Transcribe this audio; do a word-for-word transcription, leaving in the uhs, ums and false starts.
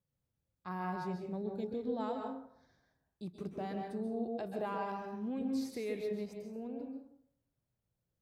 há gente maluca em todo lado e, portanto, haverá muitos seres neste mundo